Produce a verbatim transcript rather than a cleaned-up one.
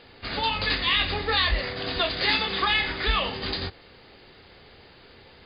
Form this apparatus so Democrats do.